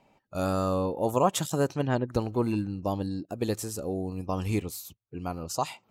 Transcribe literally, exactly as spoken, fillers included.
اوفر واتش اخذت منها نقدر نقول النظام الابيليتيز او نظام الهيروز بالمعنى الصح،